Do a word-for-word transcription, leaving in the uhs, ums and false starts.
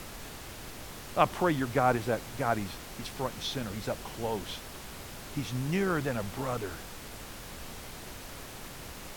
I pray your God is that God, he's, he's front and center. He's up close. He's nearer than a brother.